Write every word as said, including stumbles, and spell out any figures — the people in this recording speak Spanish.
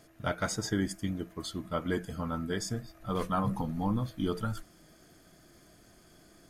La casa se distingue por sus gabletes holandeses adornados con monos y otras.